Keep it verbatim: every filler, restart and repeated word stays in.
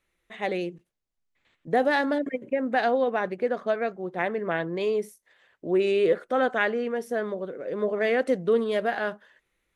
حاليا. ده بقى مهما كان بقى هو بعد كده خرج وتعامل مع الناس، واختلط عليه مثلا مغر- مغريات الدنيا بقى،